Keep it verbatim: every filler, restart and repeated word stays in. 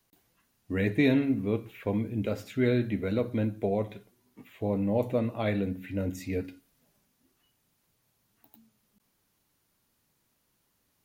Raytheon wird vom Industrial Development Board for Northern Ireland finanziert.